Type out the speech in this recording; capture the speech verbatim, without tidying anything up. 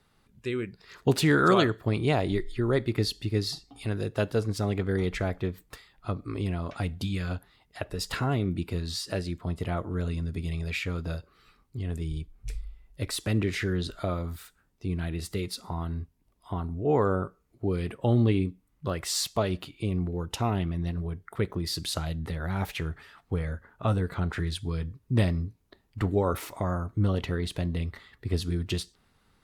they would. Well, to your earlier point, yeah, you're you're right because because you know that that doesn't sound like a very attractive, um, you know, idea at this time because, as you pointed out, really in the beginning of the show, the you know the expenditures of the United States on on war would only like spike in wartime and then would quickly subside thereafter, where other countries would then dwarf our military spending because we would just